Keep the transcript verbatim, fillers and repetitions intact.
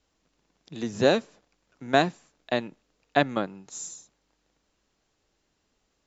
Lizeth Math and Emmons